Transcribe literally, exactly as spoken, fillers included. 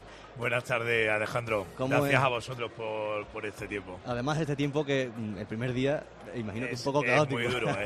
Buenas tardes, Alejandro. Gracias es? a vosotros por, por este tiempo. Además, este tiempo que el primer día, imagino que es un poco caótico. Es muy duro, ¿eh?